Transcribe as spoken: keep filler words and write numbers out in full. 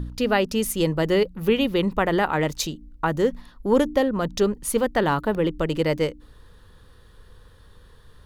Conjunctivitis என்பது விழி வெண்படல அழற்சி, அது உறுத்தல் மற்றும் சிவத்தலாக வெளிப்படுகிறது.